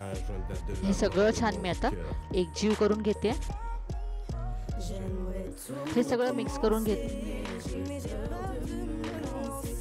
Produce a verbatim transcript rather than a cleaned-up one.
हे सगळं छान मी आता एकजीव करून घेते. हे सगळं मिक्स करून घेते.